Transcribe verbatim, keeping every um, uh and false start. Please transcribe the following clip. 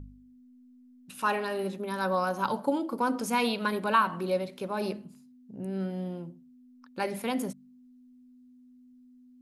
fare una determinata cosa o comunque quanto sei manipolabile, perché poi mm, la differenza è